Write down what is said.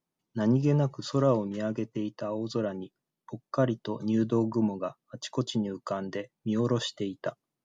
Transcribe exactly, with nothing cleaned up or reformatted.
何気なく空を見上げていた青空に、ぽっかりと入道雲があちこちに浮かんで見おろしていた。